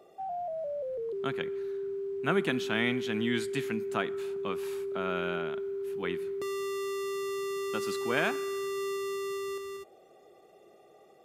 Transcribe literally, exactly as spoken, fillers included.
Okay, now we can change and use different type of uh, wave. That's a square.